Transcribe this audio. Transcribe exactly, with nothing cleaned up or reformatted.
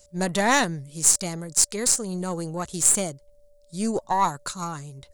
"Madame," he stammered, scarcely knowing what he said, "you are kind."